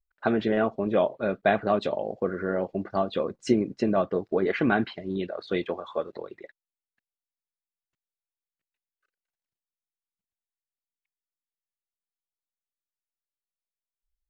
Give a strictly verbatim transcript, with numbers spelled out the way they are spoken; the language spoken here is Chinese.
他们这边红酒呃白葡萄酒或者是红葡萄酒进进到德国也是蛮便宜的，所以就会喝的多一点。